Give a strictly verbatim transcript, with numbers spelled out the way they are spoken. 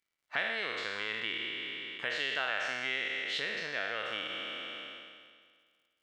还没有成为约定，可是大两新约，神成两肉体。